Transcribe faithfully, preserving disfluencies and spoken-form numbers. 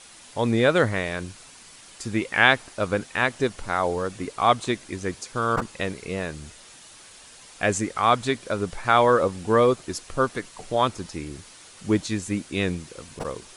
On the other hand, to the act of an active power, the object is a term and end. As the object of the power of growth is perfect quantity, which is the end of growth.